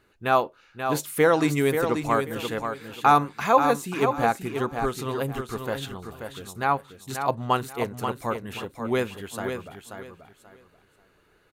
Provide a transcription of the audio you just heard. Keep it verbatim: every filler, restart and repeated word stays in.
Now, now just fairly just new into fairly the partnership. Into the partnership. Um, how um, has he how impacted has he your impacted personal your and your professional lives? Now, just now, a month into the partnership with your cyberback.